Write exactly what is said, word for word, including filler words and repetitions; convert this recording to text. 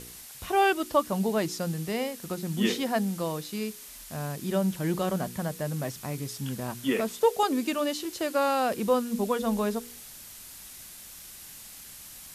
팔월부터 경고가 있었는데 그것을 무시한 예. 것이 어, 이런 결과로 나타났다는 말씀 알겠습니다. 예. 그러니까 수도권 위기론의 실체가 이번 보궐선거에서